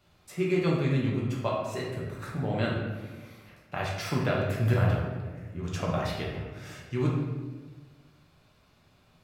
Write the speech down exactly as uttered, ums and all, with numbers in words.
세 개 정도 있는 유부초밥 세트 딱 먹으면 날씨 추울 때 든든하죠. 유부초밥 맛있겠네요. 유부